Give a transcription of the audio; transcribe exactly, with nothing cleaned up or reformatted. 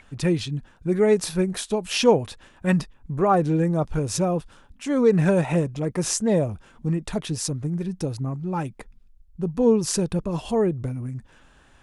mutation, the great Sphinx stopped short, and, bridling up herself, drew in her head like a snail when it touches something that it does not like. The bull set up a horrid bellowing,